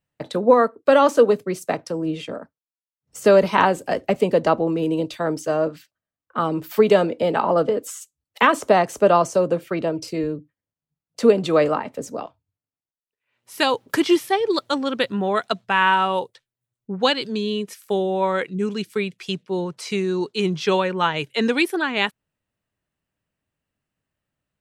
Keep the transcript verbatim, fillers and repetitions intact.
to work, but also with respect to leisure. So it has, a, I think, a double meaning in terms of um, freedom in all of its aspects, but also the freedom to to enjoy life as well. So could you say a little bit more about what it means for newly freed people to enjoy life? And the reason I ask